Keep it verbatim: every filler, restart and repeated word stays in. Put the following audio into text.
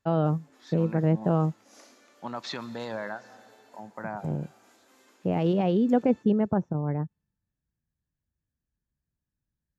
todo. Sí, por eso. Una opción B, ¿verdad? Como para... eh, que ahí, ahí lo que sí me pasó ahora.